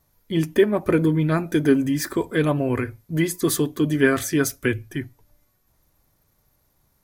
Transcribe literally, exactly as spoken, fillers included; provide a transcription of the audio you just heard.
Il tema predominante del disco è l'amore, visto sotto diversi aspetti.